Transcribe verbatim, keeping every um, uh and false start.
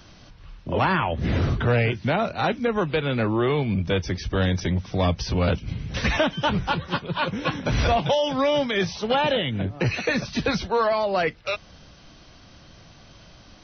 Wow. Great. Now, I've never been in a room that's experiencing flop sweat. The whole room is sweating. It's just we're all like... Uh